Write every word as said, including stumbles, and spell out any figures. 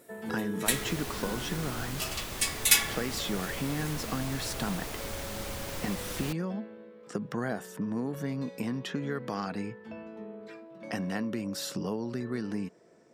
I invite you to close your eyes, place your hands on your stomach, and feel the breath moving into your body and then being slowly released.